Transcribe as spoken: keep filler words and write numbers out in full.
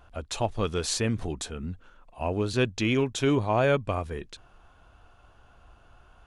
atop of the simpleton, I was a deal too high above it.